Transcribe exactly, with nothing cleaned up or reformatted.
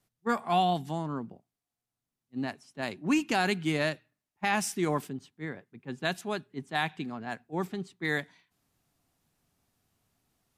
We're all vulnerable in that state. We got to get past the orphan spirit, because that's what it's acting on, that orphan spirit.